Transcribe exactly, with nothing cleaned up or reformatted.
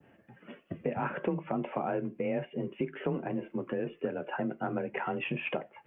Beachtung fand vor allem Bayes' Entwicklung eines Modells der lateinamerikanischen Stadt.